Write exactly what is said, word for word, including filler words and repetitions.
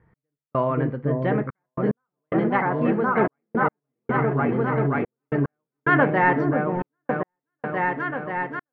on and that the Democrats and that he was the right, he was the right. None of that, none of that, none of that.